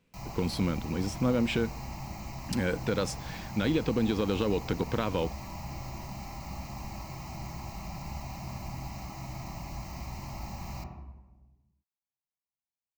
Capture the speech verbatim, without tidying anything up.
konsumentów. No i zastanawiam się teraz, na ile to będzie zależało od tego prawa,